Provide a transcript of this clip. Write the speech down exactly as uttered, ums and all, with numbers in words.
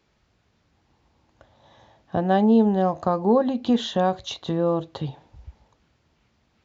анонимные алкоголики шаг четвертый